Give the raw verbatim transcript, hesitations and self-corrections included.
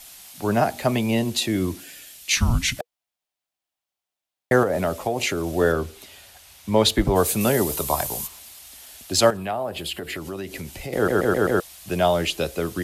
We're not coming into church era in our culture where most people are familiar with the Bible. Does our knowledge of Scripture really compare the knowledge that the